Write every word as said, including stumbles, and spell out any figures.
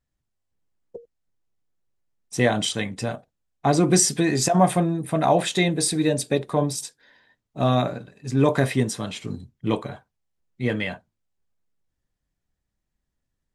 Sehr anstrengend, ja. Also bis, bis- ich sag mal, von, von Aufstehen, bis du wieder ins Bett kommst, äh, ist locker vierundzwanzig Stunden. Locker. Eher mehr.